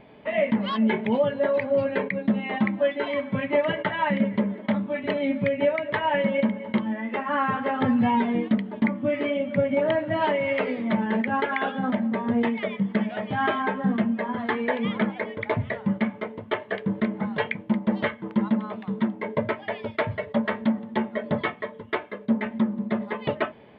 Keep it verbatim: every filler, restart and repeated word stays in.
बोल बोल बोले अपनी बड़ी बताए अपनी बड़ी बताए आगा बनाए अपनी बड़ी बताए आगा बनाए आगा बनाए